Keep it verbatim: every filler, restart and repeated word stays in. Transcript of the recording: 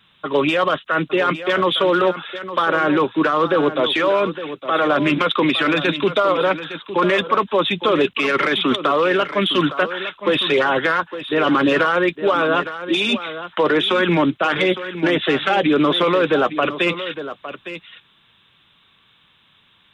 pedagogía bastante amplia, no solo para los jurados de votación, para las mismas comisiones escrutadoras, con el propósito de que el resultado de la consulta pues se haga de la manera adecuada, y por eso el montaje necesario, no solo desde la parte